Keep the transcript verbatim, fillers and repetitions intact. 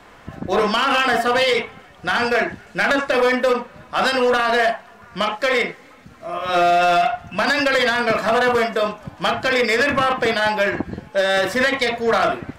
ஒரு மாகாண சபையை நாங்கள் நடத்த வேண்டும். அதன் ஊடாக மக்களின் மனங்களை நாங்கள் கவர வேண்டும். மக்களின் எதிர்பார்ப்பை நாங்கள் சிதைக்க கூடாது.